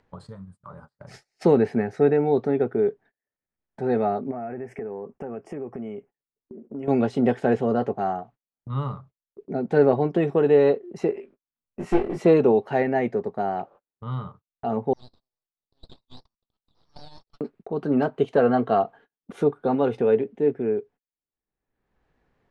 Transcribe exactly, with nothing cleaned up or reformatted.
もしれんですよね、確かに。そうですね。それでもうとにかく、例えば、まあ、あれですけど、例えば中国に日本が侵略されそうだとか、うん。な例えば本当にこれで、せせ制度を変えないととか、うん。あの、こことになってきたらなんか、すごく頑張る人がいる出てくる